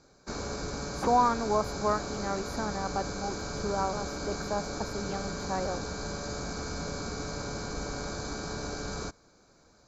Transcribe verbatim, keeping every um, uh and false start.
Swan was born in Arizona but moved to Dallas, Texas as a young child.